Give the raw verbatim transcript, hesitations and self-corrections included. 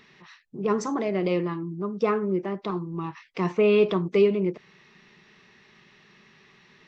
dân sống ở đây là đều là nông dân, người ta trồng cà phê, trồng tiêu nên người ta